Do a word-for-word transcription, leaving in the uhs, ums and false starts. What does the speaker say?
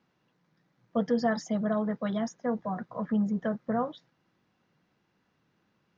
Pot usar-se brou de pollastre o porc, o fins i tot brous